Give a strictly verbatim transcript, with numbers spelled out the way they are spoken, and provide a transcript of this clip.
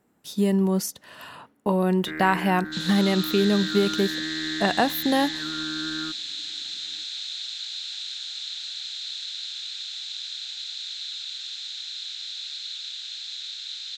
musst. Und daher meine Empfehlung wirklich, eröffne